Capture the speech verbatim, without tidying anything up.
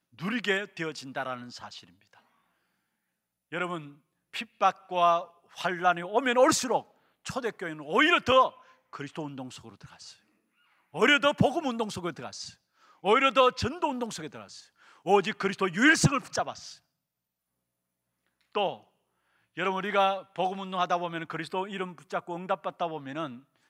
누리게 되어진다라는 사실입니다. 여러분, 핍박과 환란이 오면 올수록 초대교회는 오히려 더 그리스도 운동 속으로 들어갔어요. 오히려 더 복음 운동 속에 들어갔어요. 오히려 더 전도 운동 속에 들어갔어요. 오직 그리스도 유일성을 붙잡았어요. 또 여러분, 우리가 복음 운동하다 보면, 그리스도 이름 붙잡고 응답받다 보면은